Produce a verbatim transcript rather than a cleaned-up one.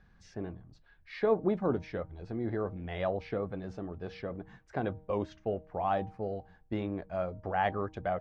synonyms. Chau- we've heard of chauvinism. You hear of male chauvinism or this chauvinism. It's kind of boastful, prideful, being a braggart about